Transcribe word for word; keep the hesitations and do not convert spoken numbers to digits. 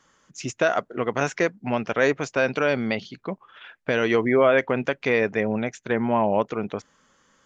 Sí está, lo que pasa es que Monterrey pues está dentro de México, pero yo vivo a de cuenta que de un extremo a otro, entonces